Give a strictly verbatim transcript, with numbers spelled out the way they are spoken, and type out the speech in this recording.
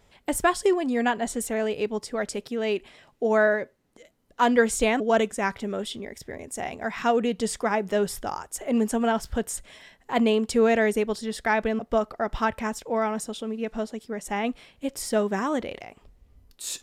especially when you're not necessarily able to articulate or understand what exact emotion you're experiencing or how to describe those thoughts. And when someone else puts a name to it or is able to describe it in a book or a podcast or on a social media post, like you were saying, it's so validating.